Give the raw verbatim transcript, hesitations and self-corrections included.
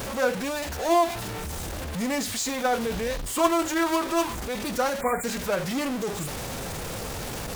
Verdi. Hop. Yine hiçbir şey vermedi. Sonuncuyu vurdum ve bir tane parçacık verdi. yirmi dokuz.